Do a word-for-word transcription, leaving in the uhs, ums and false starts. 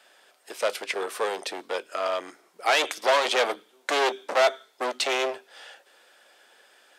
if that's what you're referring to. But um, I think as long as you have a good prep routine,